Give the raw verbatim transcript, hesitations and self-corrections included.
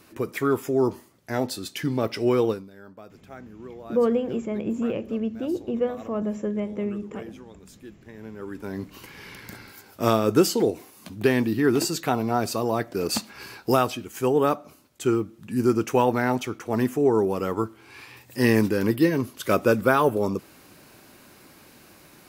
Put three or four ounces too much oil in there, and by the time you realize bowling is an easy activity even for the sedentary type. On the skid pan and everything. Uh, this little dandy here, this is kind of nice. I like this. Allows you to fill it up to either the twelve ounce or twenty-four or whatever, and then again it's got that valve on the